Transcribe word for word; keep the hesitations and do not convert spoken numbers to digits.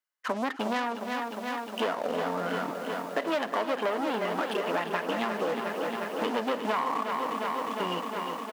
thống nhất với nhau, kiểu tất nhiên là có việc lớn thì mọi chuyện phải bàn bạc với nhau rồi, những cái việc nhỏ thì